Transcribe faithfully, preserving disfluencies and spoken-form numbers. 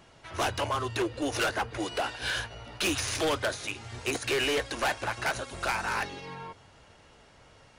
Vai tomar no teu cu, filha da puta. Que foda-se. Esqueleto vai pra casa do caralho.